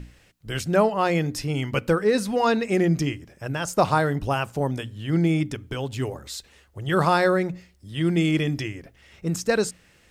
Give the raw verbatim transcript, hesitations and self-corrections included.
There's no I in team, but there is one in Indeed, and that's the hiring platform that you need to build yours. When you're hiring, you need Indeed. Instead of